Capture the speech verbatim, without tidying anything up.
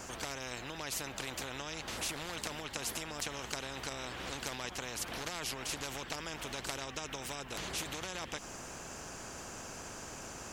care nu mai sunt printre noi și multă, multă stimă celor care încă, încă mai trăiesc. Curajul și devotamentul de care au dat dovadă și durerea pe